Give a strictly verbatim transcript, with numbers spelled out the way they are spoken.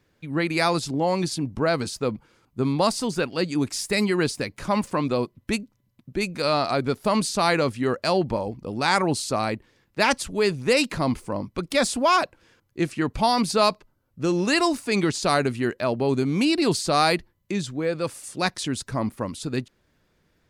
Radialis longus and brevis, the the muscles that let you extend your wrist, that come from the big, big, uh, the thumb side of your elbow, the lateral side, that's where they come from. But guess what? If your palm's up, the little finger side of your elbow, the medial side, is where the flexors come from. So that